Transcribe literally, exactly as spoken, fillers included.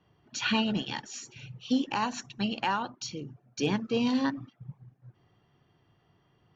Spontaneous. He asked me out to Din Din.